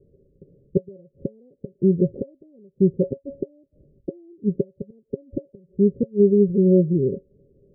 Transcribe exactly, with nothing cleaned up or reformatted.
We'll get a shout-out from Idris Elba in a future episode, and you guys can have input on future movies we review.